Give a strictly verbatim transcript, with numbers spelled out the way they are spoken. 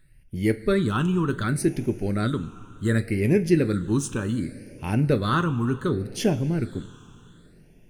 எப்போ யானியோட கான்சர்ட்டுக்கு போனாலும் எனக்கு எனர்ஜி லெவல் பூஸ்ட் ஆகி அந்த வாரம் முழுக்க உற்சாகமாக இருக்கும்.